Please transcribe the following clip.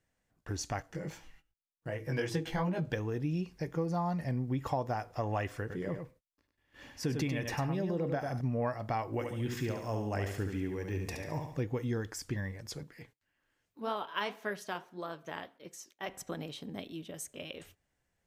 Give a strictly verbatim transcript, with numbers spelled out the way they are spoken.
perspective, right? And there's accountability that goes on, and we call that a life review. review. So, so Dina, Dina, tell me a little, little bit about more about what, what you feel, feel a life review would entail, like what your experience would be. Well, I first off love that ex- explanation that you just gave.